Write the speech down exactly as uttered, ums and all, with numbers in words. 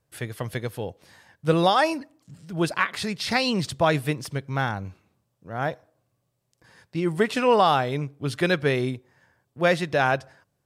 figure from figure four. The line was actually changed by Vince McMahon, right? The original line was going to be, "Where's your dad?